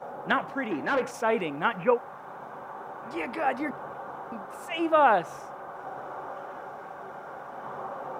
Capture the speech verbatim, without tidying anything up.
Not pretty, not exciting, not joke. Yeah, God, you're save us.